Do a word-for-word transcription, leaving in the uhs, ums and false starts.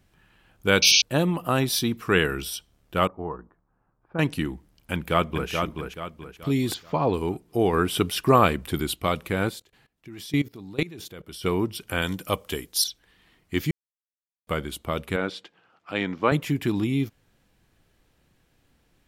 That's M I C prayers dot org. Thank you, and God bless you. God bless. God bless. Please follow or subscribe to this podcast to receive the latest episodes and updates. If you are by this podcast, I invite you to leave